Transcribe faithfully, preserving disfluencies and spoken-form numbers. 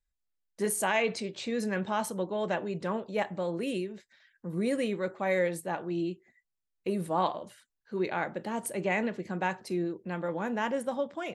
decide to choose an impossible goal that we don't yet believe really requires that we evolve who we are. But that's, again, if we come back to number one, that is the whole point.